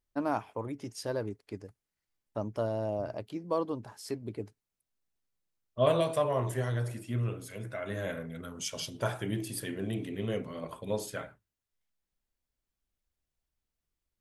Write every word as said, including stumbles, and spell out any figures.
انا حريتي اتسلبت كده. فانت اكيد برضو انت حسيت بكده. اه لا طبعا في حاجات كتير زعلت عليها، يعني انا مش عشان تحت بيتي سايبيني الجنينه يبقى خلاص يعني.